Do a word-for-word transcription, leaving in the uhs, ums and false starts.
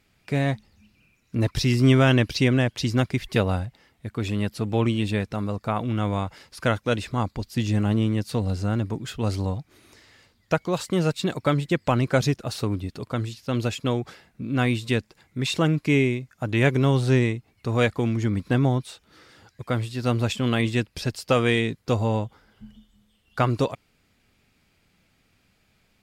nějaké nepříznivé, nepříjemné příznaky v těle, jakože něco bolí, že je tam velká únava, zkrátka když má pocit, že na něj něco leze nebo už lezlo, tak vlastně začne okamžitě panikařit a soudit. Okamžitě tam začnou najíždět myšlenky a diagnózy toho, jakou můžu mít nemoc. Okamžitě tam začnou najíždět představy toho, kam to